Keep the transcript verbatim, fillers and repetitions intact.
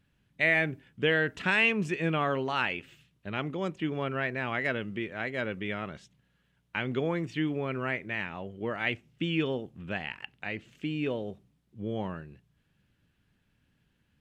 And there are times in our life, and I'm going through one right now. I gotta be, I gotta be honest. I'm going through one right now where I feel that. I feel worn.